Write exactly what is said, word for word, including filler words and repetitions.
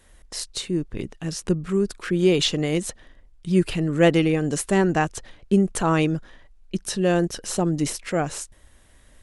Stupid as the brute creation is, you can readily understand that, in time, it learned some distrust.